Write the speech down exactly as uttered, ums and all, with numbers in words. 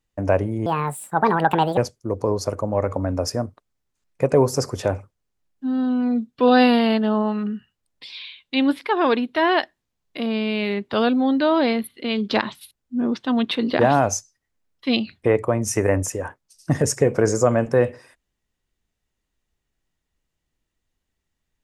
recomendarías, o bueno, lo que me digas, lo puedo usar como recomendación. ¿Qué te gusta escuchar? Mm, bueno, mi música favorita, eh, todo el mundo es el jazz. Me gusta mucho el jazz. Jazz, Sí. qué coincidencia. Es que precisamente